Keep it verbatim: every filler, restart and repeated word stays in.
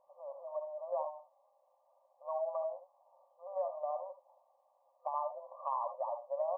เหตุที่มันเลี่ยงรู้ไหมเรื่องนั้นกลายเป็นข่าวใหญ่ไปแล้ว